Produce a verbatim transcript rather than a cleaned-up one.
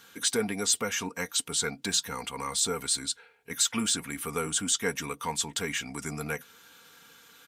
extending a special X percent discount on our services exclusively for those who schedule a consultation within the next